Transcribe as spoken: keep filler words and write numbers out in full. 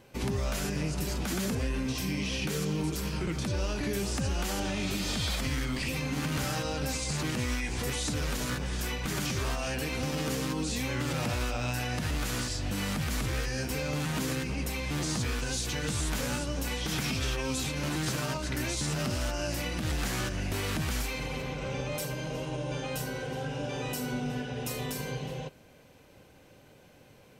When she shows her darker side, you cannot escape herself. You try to close your eyes. Without break, sinister spell, she shows her darker side.